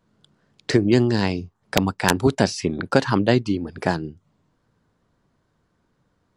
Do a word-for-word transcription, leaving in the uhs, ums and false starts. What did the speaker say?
ถึงยังไงกรรมการผู้ตัดสินก็ทำได้ดีเหมือนกัน